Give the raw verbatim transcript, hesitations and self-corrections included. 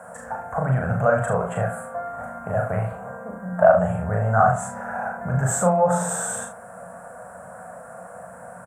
Probably do it with a blowtorch if, you know, if we, that'll be really nice. With the sauce,